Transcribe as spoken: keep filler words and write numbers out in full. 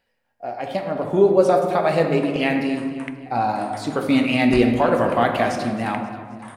Uh, I can't remember who it was off the top of my head, maybe Andy, uh, Superfan Andy, and part of our podcast team now.